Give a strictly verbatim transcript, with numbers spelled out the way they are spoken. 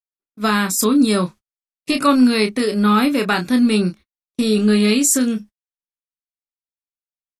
và số nhiều. Khi con người tự nói về bản thân mình, thì người ấy xưng